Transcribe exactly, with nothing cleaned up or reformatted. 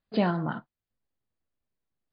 这样吗？